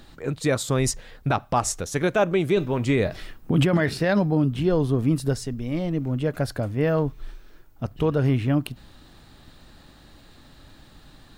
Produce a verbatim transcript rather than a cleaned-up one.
e ações da pasta. Secretário, bem-vindo, bom dia. Bom dia, Marcelo, bom dia aos ouvintes da C B N, bom dia, Cascavel, a toda a região que